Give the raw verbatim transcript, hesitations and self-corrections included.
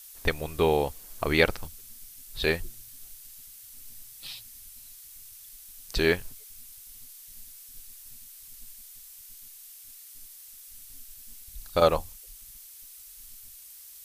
de mundo abierto. Sí, sí, claro.